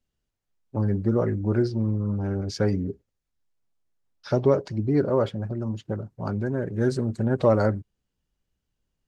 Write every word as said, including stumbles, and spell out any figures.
ونديله الجوريزم سيء. خد وقت كبير قوي عشان يحل المشكله، وعندنا جهاز امكانياته على قد.